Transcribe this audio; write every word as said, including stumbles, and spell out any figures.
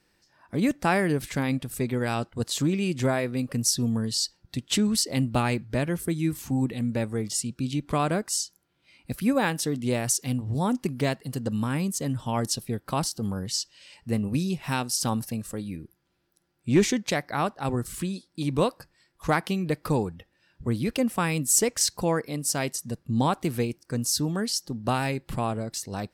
Are you tired of trying to figure out what's really driving consumers to choose and buy better-for-you food and beverage C P G products? If you answered yes and want to get into the minds and hearts of your customers, then we have something for you. You should check out our free ebook, Cracking the Code, where you can find six core insights that motivate consumers to buy products like